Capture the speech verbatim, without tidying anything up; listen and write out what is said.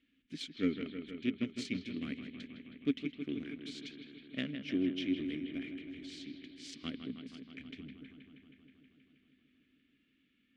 This grown-up did not seem to like it, but he collapsed, and Georgie lay back in his seat, silent and